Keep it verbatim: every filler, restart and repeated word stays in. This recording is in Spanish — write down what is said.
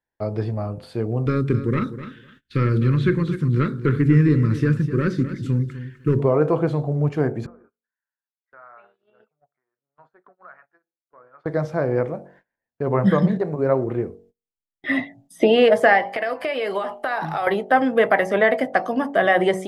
la decimasegunda temporada. O sea, yo no sé cuántas tendrá, pero es que tiene demasiadas temporadas y son, lo peor de todo es que son con muchos episodios. O sea, no sé cómo la gente todavía no se cansa de verla, pero por ejemplo a mí ya me hubiera aburrido. Sí, o sea, creo que llegó hasta, ahorita me pareció leer que está como hasta la diez.